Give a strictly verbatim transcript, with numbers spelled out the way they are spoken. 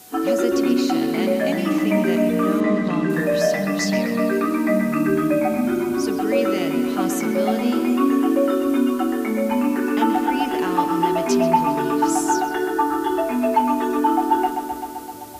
hesitation, and anything that no longer serves you. So breathe in possibility and breathe out limiting beliefs.